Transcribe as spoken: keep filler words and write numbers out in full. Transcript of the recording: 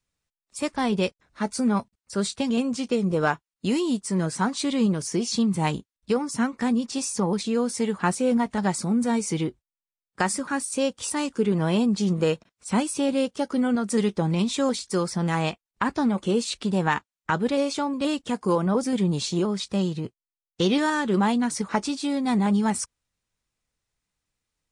世界で初の、そして現時点では唯一のさん種類の推進剤、よん酸化二窒素を使用する派生型が存在する。ガス発生器サイクルのエンジンで再生冷却のノズルと燃焼室を備え、後の形式ではアブレーション冷却をノズルに使用している。エルアールはちじゅうなな には